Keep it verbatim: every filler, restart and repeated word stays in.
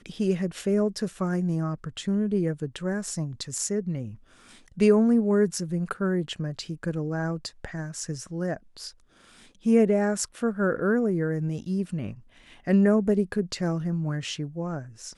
he had failed to find the opportunity of addressing to Sidney the only words of encouragement he could allow to pass his lips. He had asked for her earlier in the evening, and nobody could tell him where she was.